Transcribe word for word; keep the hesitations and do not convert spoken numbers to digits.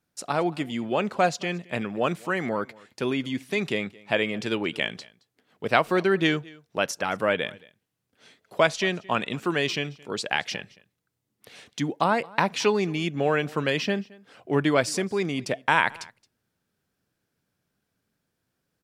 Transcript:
I will give you one question and one framework to leave you thinking heading into the weekend. Without further ado, let's dive right in. Question on information versus action. Do I actually need more information, or do I simply need to act?